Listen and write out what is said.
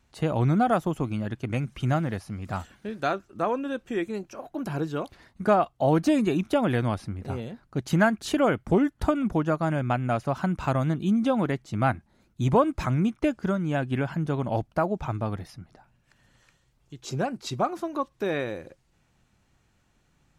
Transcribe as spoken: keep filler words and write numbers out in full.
제 어느 나라 소속이냐 이렇게 맹비난을 했습니다. 나, 나 원내대표 얘기는 조금 다르죠? 그러니까 어제 이제 입장을 내놓았습니다. 예. 그 지난 칠월 볼턴 보좌관을 만나서 한 발언은 인정을 했지만 이번 방미 때 그런 이야기를 한 적은 없다고 반박을 했습니다. 이 지난 지방선거 때